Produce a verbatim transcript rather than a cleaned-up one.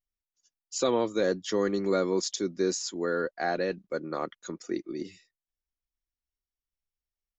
Some of the adjoining levels to this were added, but not completely.